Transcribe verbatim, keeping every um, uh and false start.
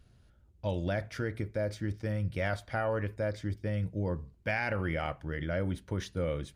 electric if that's your thing, gas powered if that's your thing, or battery operated. I always push those.